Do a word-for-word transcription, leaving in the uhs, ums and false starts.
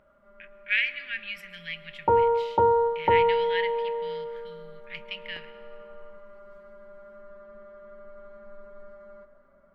I know I'm using the language of witch, and I know a lot of people who I think of